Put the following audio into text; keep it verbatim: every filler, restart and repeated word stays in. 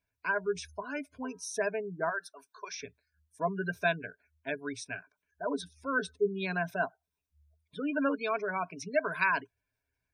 averaged five point seven yards of cushion from the defender every snap. That was first in the N F L. So even though DeAndre Hopkins, he never had